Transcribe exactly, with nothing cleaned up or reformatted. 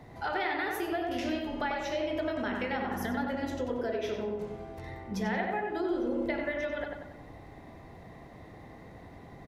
હવે આના સિવાય બીજો એક ઉપાય છે કે તમે માટીના વાસણમાં તેને સ્ટોર કરી શકો. જ્યારે પણ દૂધ રૂમ ટેમ્પરેચર પર